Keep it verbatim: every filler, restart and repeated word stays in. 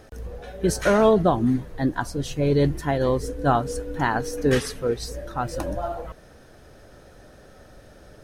His earldom and associated titles thus passed to his first cousin.